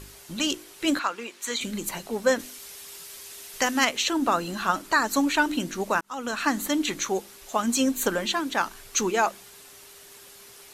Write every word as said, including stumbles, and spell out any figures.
力，并考虑咨询理财顾问。丹麦圣保银行大宗商品主管奥勒汉森指出，黄金此轮上涨主要